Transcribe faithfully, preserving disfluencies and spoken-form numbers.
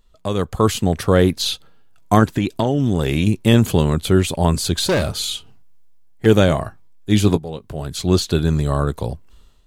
other personal traits aren't the only influencers on success. Here they are. These are the bullet points listed in the article.